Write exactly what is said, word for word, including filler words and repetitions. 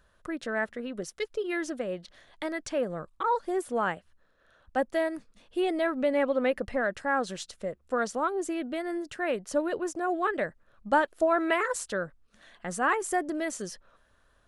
preacher after he was fifty years of age and a tailor all his life. But then, he had never been able to make a pair of trousers to fit for as long as he had been in the trade, so it was no wonder. But for master! As I said to Missus